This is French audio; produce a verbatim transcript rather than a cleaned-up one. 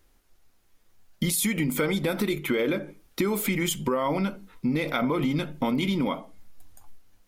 Issu d'une famille d'intellectuels, Theophilus Brown naît à Moline, en Illinois.